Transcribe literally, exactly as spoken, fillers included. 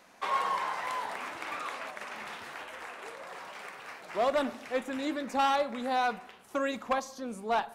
Well then, it's an even tie. We have three questions left.